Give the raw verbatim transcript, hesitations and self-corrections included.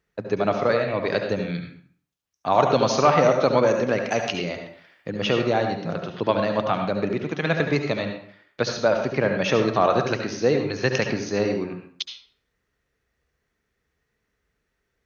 بيقدم، انا في رايي يعني هو بيقدم عرض مسرحي اكتر ما بيقدم لك اكل يعني. المشاوي دي عادي انت تطلبها من اي مطعم جنب البيت، ممكن تعملها في البيت كمان. بس بقى فكره المشاوي دي اتعرضت لك ازاي ونزلت لك ازاي وال...